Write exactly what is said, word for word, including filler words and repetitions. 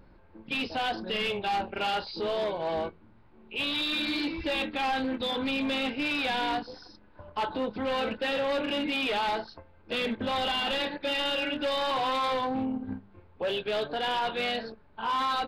Quizás tengas razón, y secando mis mejillas, a tu flor de los días, te imploraré perdón. Vuelve otra vez a